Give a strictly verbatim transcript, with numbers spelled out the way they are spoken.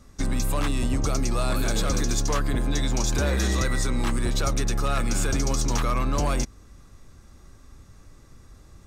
Be funny, yeah, you got me laughing. That chop get the sparking if niggas want status. Life is a movie, the chop get the clap. And he said he won't smoke, I don't know why he